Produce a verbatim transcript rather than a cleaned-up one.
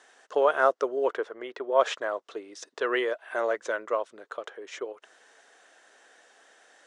"Pour out the water for me to wash now, please." Darya Alexandrovna cut her short.